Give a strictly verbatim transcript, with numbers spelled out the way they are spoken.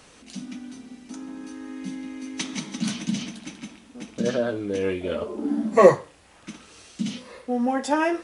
And there you go. One more time.